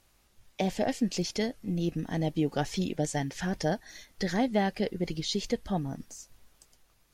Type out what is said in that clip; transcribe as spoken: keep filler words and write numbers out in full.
Er veröffentlichte neben einer Biographie über seinen Vater drei Werke über die Geschichte Pommerns.